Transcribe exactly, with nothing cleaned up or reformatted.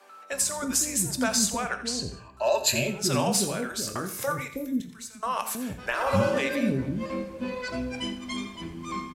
And so are the season's best sweaters. All jeans and all sweaters are thirty to fifty percent off, now at Old Navy.